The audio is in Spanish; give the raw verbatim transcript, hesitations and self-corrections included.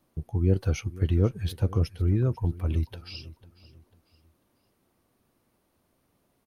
Su cubierta superior está construido con palitos.